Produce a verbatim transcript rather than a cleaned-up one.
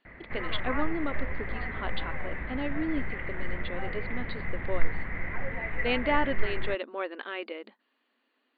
I'd finished, I wound them up with cookies and hot chocolate, and I really think the men enjoyed it as much as the boys. They undoubtedly enjoyed it more than I did.